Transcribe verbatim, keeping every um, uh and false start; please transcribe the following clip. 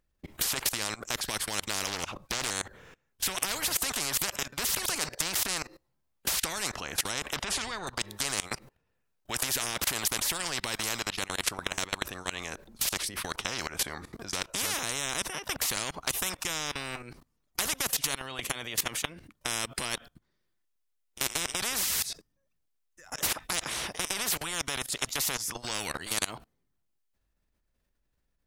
sixty on Xbox One, if not a little better. So I was just thinking, is that this seems like a decent starting place, right? If this is where we're beginning with these options, then certainly by the end of the generation, we're going to have everything running at sixty-four K, I would assume. Is that? Yeah, so? yeah, I, th- I think so. I think, um, I think that's generally kind of the assumption, uh, but it, it is, I, it is weird that it, it just says lower, you know?